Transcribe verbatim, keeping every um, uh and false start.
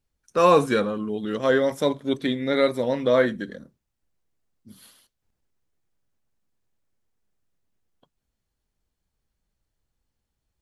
Daha az yararlı oluyor. Hayvansal proteinler her zaman daha iyidir yani.